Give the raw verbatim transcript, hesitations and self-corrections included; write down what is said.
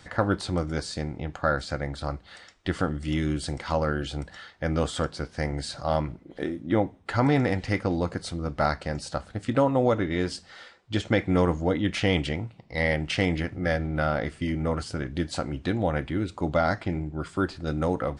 I covered some of this in, in prior settings on different views and colors and, and those sorts of things. Um, you know, come in and take a look at some of the back end stuff. And if you don't know what it is, just make note of what you're changing and change it. And then uh, if you notice that it did something you didn't want to do, is go back and refer to the note of